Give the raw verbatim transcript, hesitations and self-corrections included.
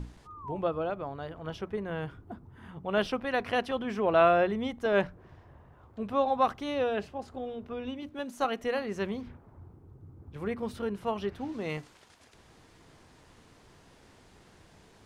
Bon bah voilà, bah on a, on a chopé une... on a chopé la créature du jour là, limite euh, on peut rembarquer, euh, je pense qu'on peut limite même s'arrêter là les amis. Je voulais construire une forge et tout mais...